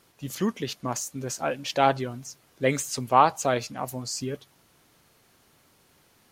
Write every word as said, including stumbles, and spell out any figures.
Die Flutlichtmasten des alten Stadions, längst zum Wahrzeichen avanciert